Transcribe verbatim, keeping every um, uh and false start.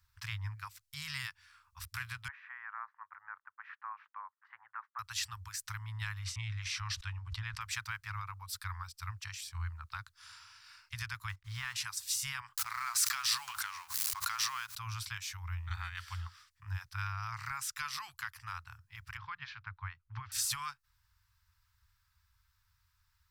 тренингов, или в предыдущий раз, например, ты посчитал, что все недостаточно быстро менялись или еще что-нибудь, или это вообще твоя первая работа с Scrum-мастером, чаще всего именно так. И ты такой, я сейчас всем расскажу, покажу. Покажу, это уже следующий уровень. Ага, я понял. Это расскажу, как надо. И приходишь и такой, вы все